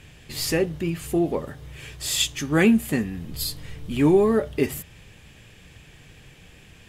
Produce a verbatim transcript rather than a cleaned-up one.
said before, strengthens your